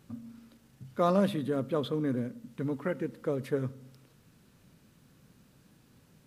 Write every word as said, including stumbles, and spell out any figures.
ကာလရှည်ကြာပျောက်ဆုံးနေတဲ့ democratic culture